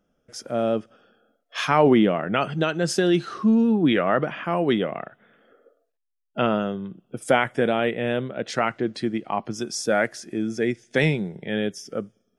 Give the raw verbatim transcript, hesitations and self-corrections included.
of how we are, not not necessarily who we are, but how we are. Um, the fact that I am attracted to the opposite sex is a thing, and it's a